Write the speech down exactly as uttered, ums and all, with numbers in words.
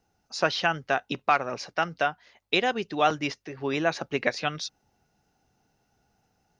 seixanta i part dels setanta era habitual distribuir les aplicacions